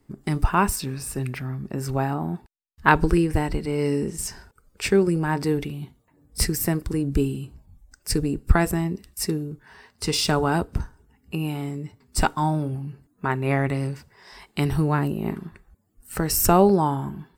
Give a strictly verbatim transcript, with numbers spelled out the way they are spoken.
imposter syndrome as well. I believe that it is truly my duty to simply be, to be present, to to show up, and to own my narrative and who I am. For so long,